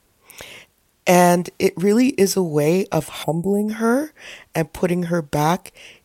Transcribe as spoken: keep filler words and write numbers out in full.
And it really is a way of humbling her and putting her back